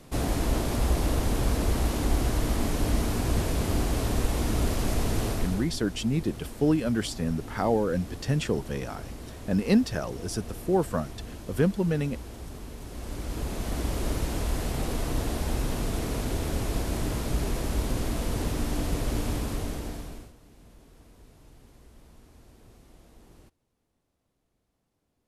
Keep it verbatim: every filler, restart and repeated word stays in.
And research needed to fully understand the power and potential of A I, and Intel is at the forefront of implementing